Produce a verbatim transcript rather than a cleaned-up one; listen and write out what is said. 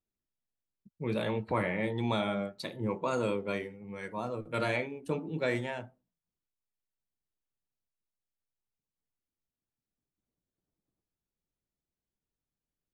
Ui dạo em khỏe nhưng mà chạy nhiều quá giờ gầy người quá rồi. Đợt này anh trông cũng gầy nha.